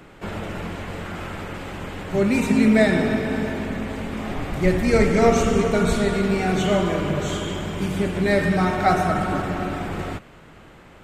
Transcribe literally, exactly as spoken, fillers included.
Πολύ θλιμμένο, γιατί ο γιος του ήταν σεληνιαζόμενος, είχε πνεύμα ακάθαρτο.